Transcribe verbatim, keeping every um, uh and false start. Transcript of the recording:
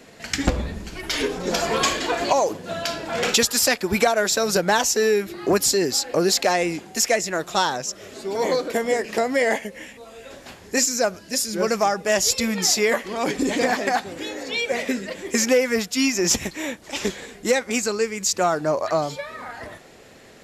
Oh, just a second. We got ourselves a massive. What's this? Oh, this guy. This guy's in our class. Come here. Come here. Come here. This is a. This is one of our best students here. Oh, yeah. His name is Jesus. Yep, he's a living star. No. Um.